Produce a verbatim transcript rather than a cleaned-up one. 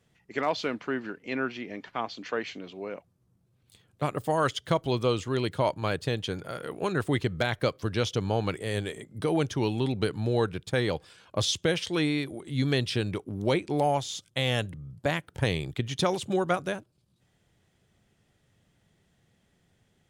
It can also improve your energy and concentration as well. Doctor Forrest, a couple of those really caught my attention. I wonder if we could back up for just a moment and go into a little bit more detail, especially you mentioned weight loss and back pain. Could you tell us more about that?